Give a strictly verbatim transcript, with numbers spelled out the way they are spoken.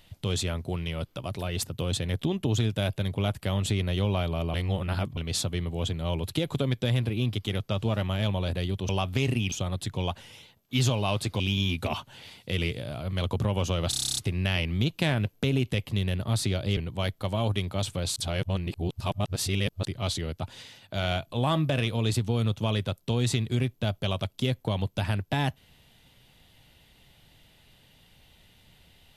toisiaan kunnioittavat lajista toiseen. Ja tuntuu siltä, että niin kuin lätkä on siinä jollain lailla nähävelmissä viime vuosina ollut. Kiekkotoimittaja Henri Inki kirjoittaa tuoreemman Elmo-lehden jutulla Verisaan otsikolla isolla otsikolla liiga, eli melko provosoivasti näin. Mikään pelitekninen asia ei, vaikka vauhdin kasvaessa on havaita silmästi asioita. Lamberi olisi voinut valita toisin, yrittää pelata kiekkoa, mutta hän päätti